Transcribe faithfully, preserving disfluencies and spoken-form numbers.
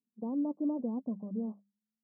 弾幕まであとごびょう。